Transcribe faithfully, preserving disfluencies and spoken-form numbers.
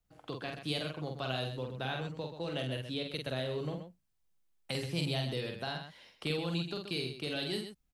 tocar tierra como para desbordar un poco la energía que trae uno. Es genial, de verdad. Qué bonito que, que lo hayas